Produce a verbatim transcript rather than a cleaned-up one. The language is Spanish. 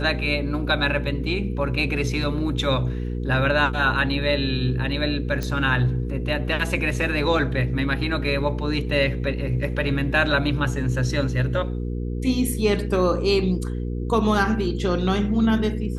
La verdad que nunca me arrepentí porque he crecido mucho, la verdad, a nivel, a nivel personal. Te, te, te hace crecer de golpe. Me imagino que vos pudiste exper- experimentar la misma sensación, ¿cierto? Sí, cierto. Eh, como has dicho, no es una decisión